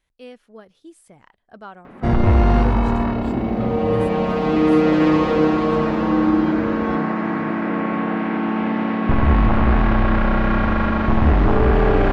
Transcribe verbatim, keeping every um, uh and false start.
If what he said about our